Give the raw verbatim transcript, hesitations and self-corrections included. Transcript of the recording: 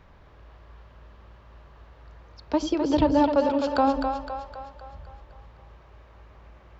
Спасибо, дорогая подружка.